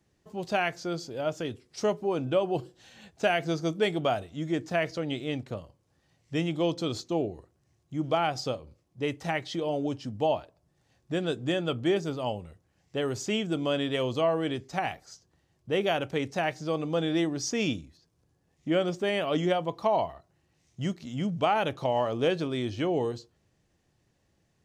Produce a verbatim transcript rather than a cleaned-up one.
Triple taxes, I say triple and double taxes, because think about it. You get taxed on your income. Then you go to the store. You buy something. They tax you on what you bought. Then the, then the business owner that received the money that was already taxed, they got to pay taxes on the money they received. You understand? Or you have a car. You, you buy the car, allegedly it's yours.